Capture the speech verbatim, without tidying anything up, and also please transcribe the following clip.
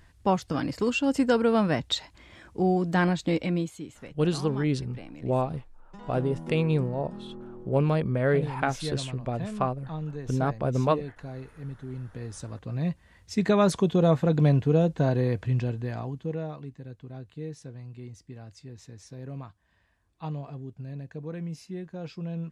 Poštovani slušalci, dobro vam veče. U današnjoj emisiji Svet What is the reason why, by the Athenian laws, one might marry a half-sister by the father, but not by the mother? Si ka ascoltora fragmentura tare prinjar de autora literatura che se venge inspirație se sa Roma. Ano avut ne neka bore emisije ka šunen